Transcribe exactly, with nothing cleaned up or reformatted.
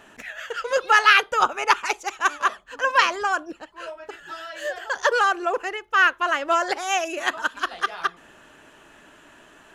มึงบาลานตัวไม่ได้ใช่ไหมแล้วแหวนหล่นกูลงไปที่เคยหล่นลงไปในปากปลาไหลบอลเล่